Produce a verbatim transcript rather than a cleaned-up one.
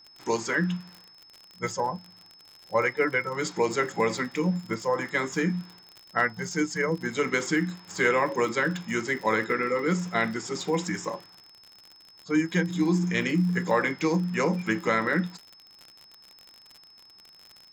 project, this one, Oracle Database Project version two, this all you can see. And this is your Visual Basic Sierra project using Oracle Database, and this is for C sharp. So you can use any according to your requirement.